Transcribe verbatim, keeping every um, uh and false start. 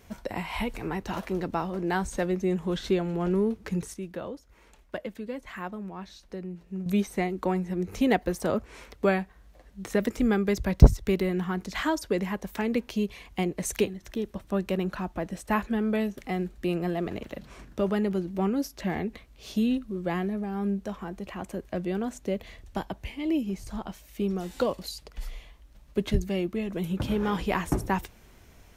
What the heck am I talking about? Now seventeen, Hoshi and Wonu can see ghosts. But if you guys haven't watched the recent Going seventeen episode, where seventeen members participated in a haunted house where they had to find a key and escape escape before getting caught by the staff members and being eliminated. But when it was Wonu's turn, he ran around the haunted house as everyone else did, but apparently he saw a female ghost, which is very weird. When he came out, he asked the staff